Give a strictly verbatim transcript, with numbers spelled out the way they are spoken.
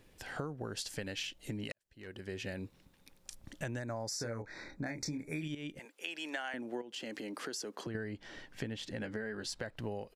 her worst finish in the F P O division. And then also nineteen eighty-eight and eighty-nine world champion Chris O'Cleary finished in a very respectable